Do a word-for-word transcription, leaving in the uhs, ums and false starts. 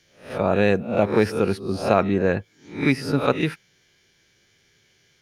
fare da questo responsabile. Qui si sono fatti